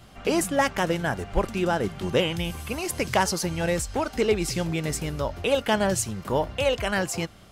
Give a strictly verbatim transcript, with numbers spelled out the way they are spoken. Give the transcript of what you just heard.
Es la cadena deportiva de T U D N, que en este caso, señores, por televisión viene siendo el Canal cinco, el Canal siete